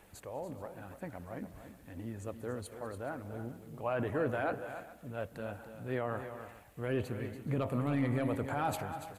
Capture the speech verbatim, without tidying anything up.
installed, right, and I think I'm right, and he is up there as part of that, and we're glad to hear that, that uh, they are ready to be, get up and running again with the pastor.